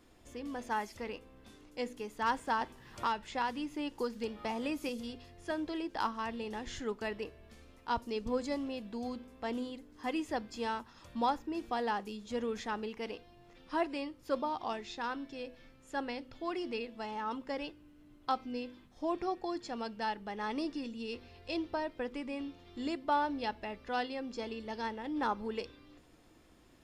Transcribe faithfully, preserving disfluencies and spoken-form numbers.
से मसाज करें। इसके साथ साथ आप शादी से कुछ दिन पहले से ही संतुलित आहार लेना शुरू कर दें। अपने भोजन में दूध, पनीर, हरी सब्जियां, मौसमी फल आदि जरूर शामिल करें। हर दिन सुबह और शाम के समय थोड़ी देर व्यायाम करें। अपने होठों को चमकदार बनाने के लिए इन पर प्रतिदिन लिप बाम या पेट्रोलियम जेली लगाना ना भूलें।